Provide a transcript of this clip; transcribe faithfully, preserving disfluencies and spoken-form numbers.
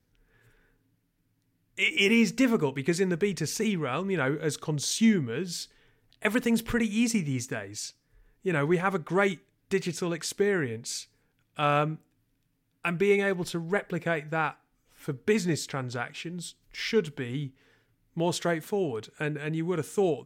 it, it is difficult because in the B two C realm, you know, as consumers, everything's pretty easy these days. You know, we have a great digital experience, um, and being able to replicate that for business transactions should be more straightforward. And and you would have thought